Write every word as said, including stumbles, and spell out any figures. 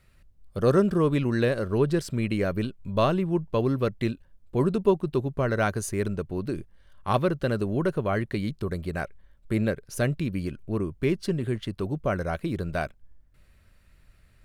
ரொறொன்ரோவில் உள்ள ரோஜர்ஸ் மீடியாவில் பாலிவுட் பவுல்வர்டில் பொழுதுபோக்கு தொகுப்பாளராக சேர்ந்தபோது அவர் தனது ஊடக வாழ்க்கையைத் தொடங்கினார், பின்னர் சன் டிவியில் ஒரு பேச்சு நிகழ்ச்சி தொகுப்பாளராக இருந்தார்.